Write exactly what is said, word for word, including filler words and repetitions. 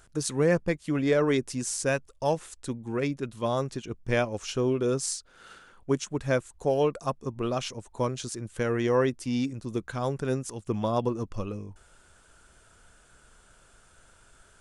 This rare peculiarity set off to great advantage a pair of shoulders, which would have called up a blush of conscious inferiority into the countenance of the marble Apollo.